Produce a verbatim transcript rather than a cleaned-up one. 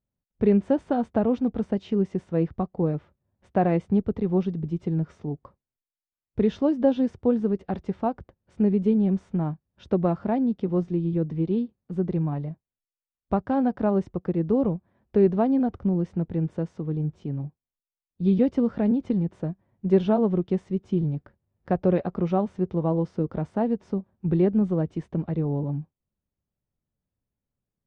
Принцесса осторожно просочилась из своих покоев, стараясь не потревожить бдительных слуг. Пришлось даже использовать артефакт с наведением сна, чтобы охранники возле ее дверей задремали. Пока она кралась по коридору, то едва не наткнулась на принцессу Валентину. Ее телохранительница держала в руке светильник, который окружал светловолосую красавицу бледно-золотистым ореолом.